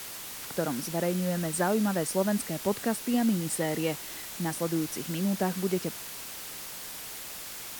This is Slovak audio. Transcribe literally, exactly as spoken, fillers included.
v ktorom zverejňujeme zaujímavé slovenské podcasty a minisérie. V nasledujúcich minútach budete